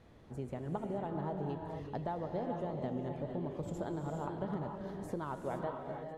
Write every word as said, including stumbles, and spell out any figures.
يعني البعض يرى أن هذه الدعوة غير جادة من الحكومة، خصوصا أنها رهنت صناعة وإعداد